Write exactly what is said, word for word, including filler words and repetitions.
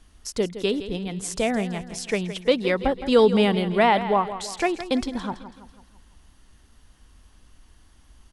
stood gaping and staring at the strange figure, but the old man in red walked straight into the hut.